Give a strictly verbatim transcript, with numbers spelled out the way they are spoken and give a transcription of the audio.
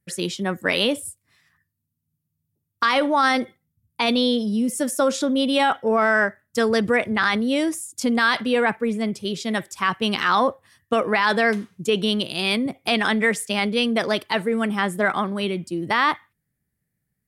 conversation of race. I want any use of social media or deliberate non-use to not be a representation of tapping out, but rather digging in and understanding that like everyone has their own way to do that.